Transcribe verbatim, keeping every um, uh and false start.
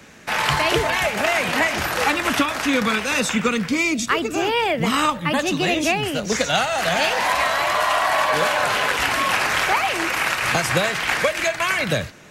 Hey, hey, hey! I never talked to you about this. You got engaged. Look I at did. That. Wow, congratulations. I did get engaged. Look at that. Eh? Thanks, guys. Yeah. Thanks. That's nice. When did you get married then?